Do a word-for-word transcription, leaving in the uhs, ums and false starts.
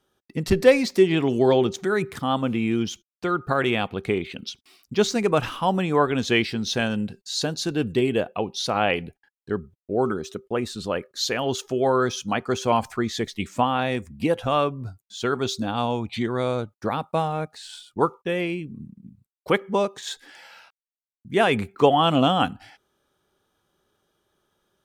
In today's digital world, it's very common to use third-party applications. Just think about how many organizations send sensitive data outside their borders to places like Salesforce, Microsoft three sixty-five, GitHub, ServiceNow, Jira, Dropbox, Workday, QuickBooks. Yeah, you could go on and on.